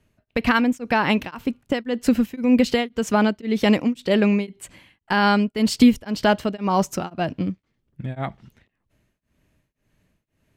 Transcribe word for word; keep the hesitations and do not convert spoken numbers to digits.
bekamen sogar ein Grafiktablet zur Verfügung gestellt. Das war natürlich eine Umstellung mit ähm, dem Stift anstatt vor der Maus zu arbeiten. Ja.